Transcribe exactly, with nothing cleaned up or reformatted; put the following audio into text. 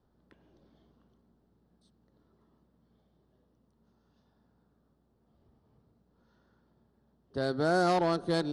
تبارك